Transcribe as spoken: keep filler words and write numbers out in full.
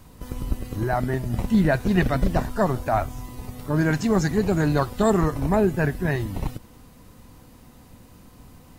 La mentira tiene patitas cortas. Con el archivo secreto del doctor Walter Klein.